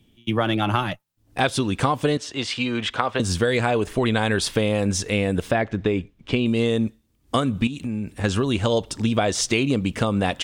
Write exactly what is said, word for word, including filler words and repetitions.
running on high. Absolutely. Confidence is huge. Confidence is very high with 49ers fans, and the fact that they came in unbeaten has really helped Levi's Stadium become that